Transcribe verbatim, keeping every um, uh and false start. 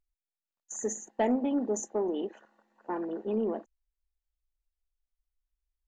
suspending disbelief from the Inuits.